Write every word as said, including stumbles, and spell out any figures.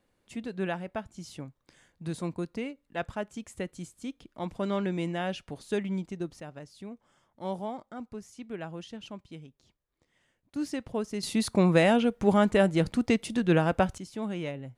de la répartition. De son côté, la pratique statistique, en prenant le ménage pour seule unité d'observation, en rend impossible la recherche empirique. Tous ces processus convergent pour interdire toute étude de la répartition réelle.